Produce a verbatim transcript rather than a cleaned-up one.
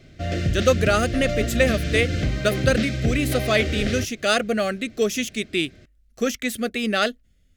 ਜਦੋਂ ਗ੍ਰਾਹਕ ਨੇ ਪਿਛਲੇ ਹਫ਼ਤੇ ਦਫ਼ਤਰ ਦੀ ਪੂਰੀ ਸਫ਼ਾਈ ਟੀਮ ਨੂੰ ਸ਼ਿਕਾਰ ਬਣਾਉਣ ਦੀ ਕੋਸ਼ਿਸ਼ ਕੀਤੀ। ਖੁਸ਼ਕਿਸਮਤੀ ਨਾਲ